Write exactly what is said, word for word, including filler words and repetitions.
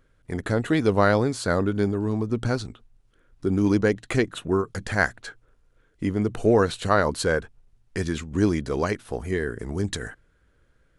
In the country, the violins sounded in the room of the peasant. The newly baked cakes were attacked. Even the poorest child said, "It is really delightful here in winter."